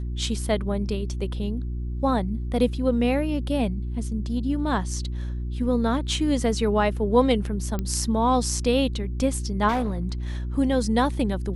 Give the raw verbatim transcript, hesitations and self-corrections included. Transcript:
she said one day to the king. One, that if you will marry again, as indeed you must, you will not choose as your wife a woman from some small state or distant island, who knows nothing of the